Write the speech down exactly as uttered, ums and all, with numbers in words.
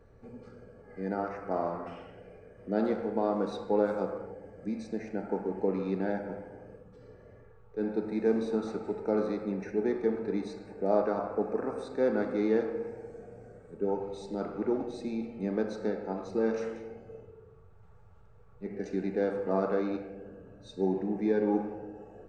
Je náš Pán. Na něho máme spoléhat víc než na kohokoliv jiného. Tento týden jsem se potkal s jedním člověkem, který vkládá obrovské naděje do snad budoucí německé kancléřky. Někteří lidé vkládají svou důvěru